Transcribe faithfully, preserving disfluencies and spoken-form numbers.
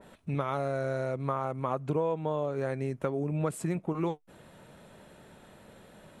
مع مع مع الدراما يعني. طب والممثلين كلهم